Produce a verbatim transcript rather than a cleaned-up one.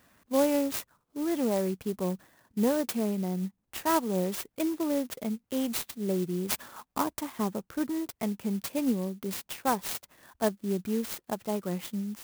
lawyers, literary people, military men, travelers, invalids, and aged ladies ought to have a prudent and continual distrust of the abuse of digressions.